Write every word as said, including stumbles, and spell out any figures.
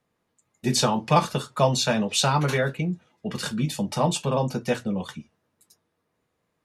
Dit zou een prachtige kans zijn op samenwerking op het gebied van transparante technologie.